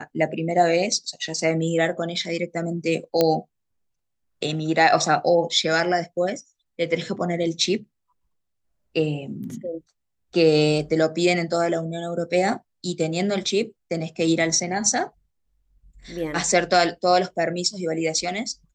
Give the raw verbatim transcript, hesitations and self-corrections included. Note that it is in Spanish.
la primera vez, o sea, ya sea emigrar con ella directamente o emigrar, o sea, o llevarla después, le tenés que poner el chip, eh, Sí. que te lo piden en toda la Unión Europea, y teniendo el chip tenés que ir al SENASA a Bien. hacer toda- todos los permisos y validaciones.